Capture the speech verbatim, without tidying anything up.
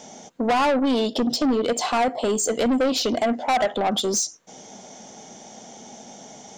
while Wii continued its high pace of innovation and product launches.